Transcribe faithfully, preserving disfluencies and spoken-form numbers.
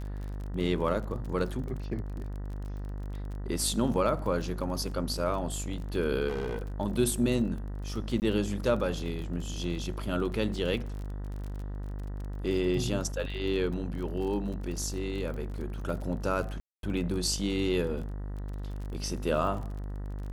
Mais voilà quoi, voilà tout. Ok, ok. Et sinon, voilà quoi, j'ai commencé comme ça. Ensuite, euh, en deux semaines, choqué des résultats, bah, j'ai, je me suis- j'ai, j'ai pris un local direct et j'ai Mhm. installé euh, mon bureau, mon P C avec euh, toute la compta, tout- tous les dossiers, euh, et cetera.